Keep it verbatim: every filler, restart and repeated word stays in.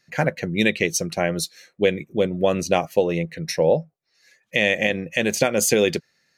kind of communicate sometimes when when one's not fully in control. And and, and it's not necessarily to